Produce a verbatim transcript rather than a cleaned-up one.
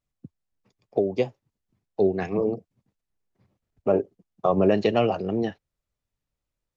Ù chứ, ù nặng luôn á. Mà, ờ, mà lên trên đó lạnh lắm nha.